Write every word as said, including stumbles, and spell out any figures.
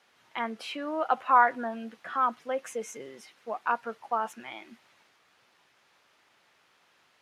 and two apartment complexes for upperclassmen.